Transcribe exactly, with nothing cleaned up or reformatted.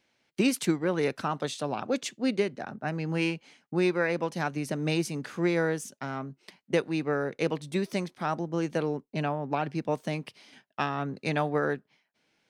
These two really accomplished a lot, which we did. Um, I mean, we we were able to have these amazing careers, um, that we were able to do things probably that, you know, a lot of people think, um, you know, we're